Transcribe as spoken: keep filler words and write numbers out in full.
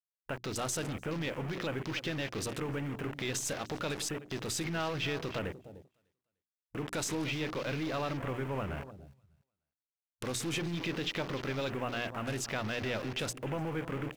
Takto zásadní film je obvykle vypuštěn jako zatroubení trubky jezdce apokalypsy, je to signál, že je to tady. Trubka slouží jako early alarm pro vyvolené. Pro služebníky. Pro privilegované americká média účast Obamovy produkce